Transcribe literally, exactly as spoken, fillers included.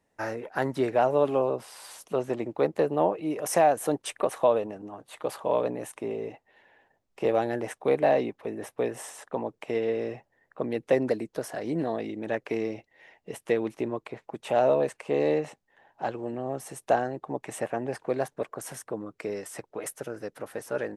ay, han llegado los, los delincuentes, ¿no? Y, o sea, son chicos jóvenes, ¿no? Chicos jóvenes que, que van a la escuela y pues después como que cometen delitos ahí, ¿no? Y mira que este último que he escuchado es que algunos están como que cerrando escuelas por cosas como que secuestros de profesores.